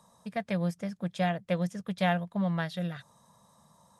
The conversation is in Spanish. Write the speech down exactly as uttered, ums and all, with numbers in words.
música te gusta escuchar? ¿Te gusta escuchar algo como más relajado?